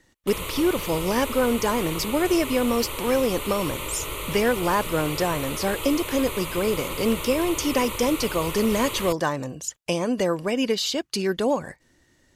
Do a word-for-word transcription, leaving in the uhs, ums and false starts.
With beautiful lab-grown diamonds worthy of your most brilliant moments. Their lab-grown diamonds are independently graded and guaranteed identical to natural diamonds. And they're ready to ship to your door.